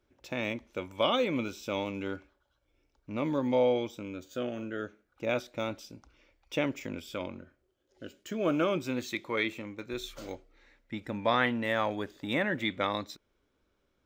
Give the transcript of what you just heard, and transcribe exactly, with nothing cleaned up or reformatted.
tank, the volume of the cylinder, number of moles in the cylinder, gas constant, temperature in the cylinder. There's two unknowns in this equation, but this will be combined now with the energy balance.